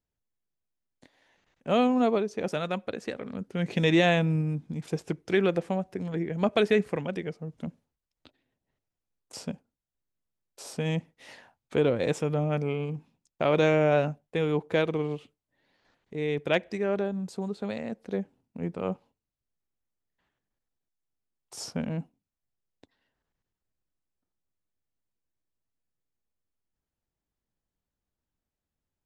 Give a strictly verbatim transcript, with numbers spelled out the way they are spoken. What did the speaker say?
Oh, una parecida, o sea, no tan parecida realmente. Una ingeniería en infraestructura y plataformas tecnológicas. Es más parecida a informática, sobre todo. Sí, sí. Pero eso no, el- ahora tengo que buscar eh, práctica ahora en segundo semestre y todo. Sí.